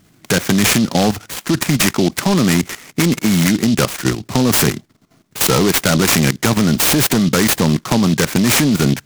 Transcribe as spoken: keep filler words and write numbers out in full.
Definition of strategic autonomy in E U industrial policy. So establishing a governance system based on common definitions and